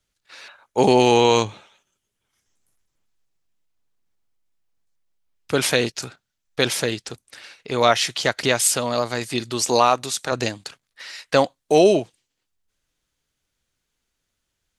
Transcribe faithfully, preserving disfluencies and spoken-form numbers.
Oh, perfeito, perfeito. Eu acho que a criação ela vai vir dos lados para dentro. Então, ou